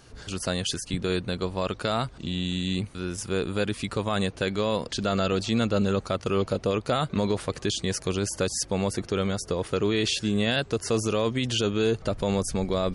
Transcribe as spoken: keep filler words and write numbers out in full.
Rzucanie wszystkich do jednego worka i zweryfikowanie tego, czy dana rodzina, dany lokator, lokatorka mogą faktycznie skorzystać z pomocy, którą miasto oferuje. Jeśli nie, to co zrobić, żeby ta pomoc mogła